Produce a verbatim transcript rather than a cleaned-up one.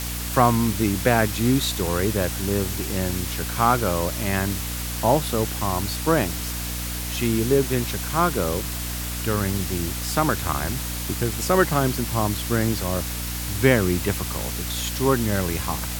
from the bad Jew story that lived in Chicago and also Palm Springs. She lived in Chicago during the summertime because the summer times in Palm Springs are very difficult, extraordinarily hot.